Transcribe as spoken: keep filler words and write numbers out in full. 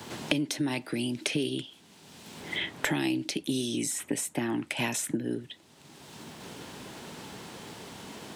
into my green tea, trying to ease this downcast mood.